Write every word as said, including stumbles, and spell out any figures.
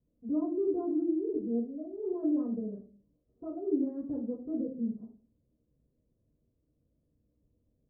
WWE हेर्नै मन लाग्दैन, सबै नाटक जस्तो देखिन्छ।